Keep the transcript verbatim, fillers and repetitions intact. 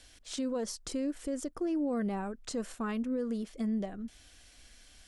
She was too physically worn out to find relief in them.